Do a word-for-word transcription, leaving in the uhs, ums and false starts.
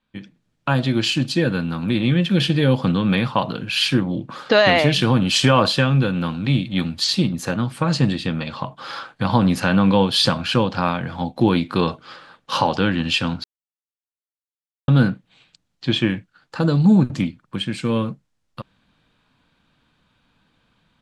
爱这个世界的能力，因为这个世界有很多美好的事物，有些对，时候你需要相应的能力、勇气，你才能发现这些美好，然后你才能够享受它，然后过一个好的人生。就是它的目的不是说